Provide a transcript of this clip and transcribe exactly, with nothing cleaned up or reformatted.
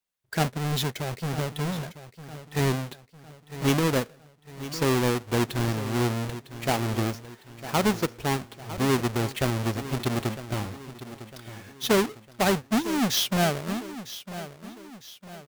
companies are talking about doing it. And we know that solar, daytime, and wind challenges. How does the plant deal with those challenges of intermittent power? So by being smaller,